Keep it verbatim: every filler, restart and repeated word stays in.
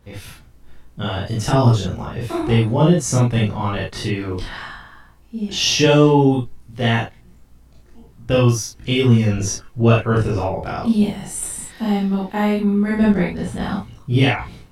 uh, Intelligent Life. They wanted something on it to yeah. show that those aliens what Earth is all about. Yes, I'm I'm remembering this now. Yeah,